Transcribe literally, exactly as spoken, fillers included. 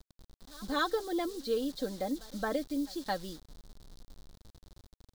భాగములం జేయుచుండఁ బఱతెంచి హవి